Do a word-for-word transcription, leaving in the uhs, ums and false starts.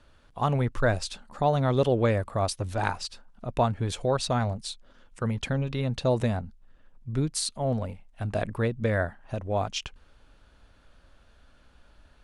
On we pressed, crawling our little way across the vast, upon whose hoar silence, from eternity until then, Boots only and that great bear had watched.